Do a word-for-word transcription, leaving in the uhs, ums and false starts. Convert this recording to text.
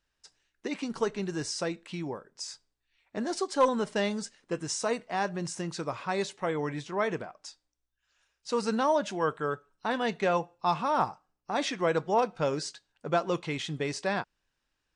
they can click into the site keywords. And this will tell them the things that the site admins thinks are the highest priorities to write about. So as a knowledge worker, I might go, aha, I should write a blog post about location-based apps.